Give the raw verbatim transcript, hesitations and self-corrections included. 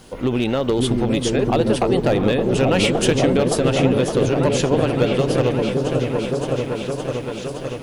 Lublina, do usług publicznych, ale też pamiętajmy, że nasi przedsiębiorcy, nasi inwestorzy potrzebować będą coraz